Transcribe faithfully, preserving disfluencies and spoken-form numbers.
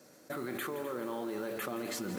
Controller and all the electronics in the